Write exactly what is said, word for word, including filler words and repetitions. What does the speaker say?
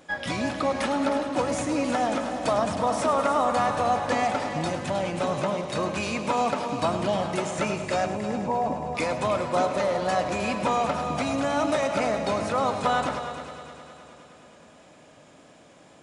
কি কথা মোক কৈছিলা পাঁচ বছৰৰ আগতে নেপাই নহয় ঠগিব বাংলাদেশী কানিব কেবৰ বাবে লাগিব বিনা মেঘে বজ্ৰপাত